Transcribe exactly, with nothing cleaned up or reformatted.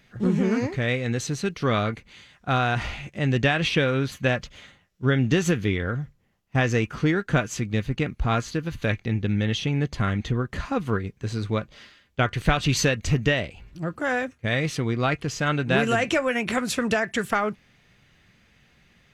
Mm-hmm. Okay, and this is a drug. Uh, and the data shows that remdesivir has a clear-cut, significant positive effect in diminishing the time to recovery. This is what Doctor Fauci said today. Okay. Okay, so we like the sound of that. We like it when it comes from Doctor Fauci.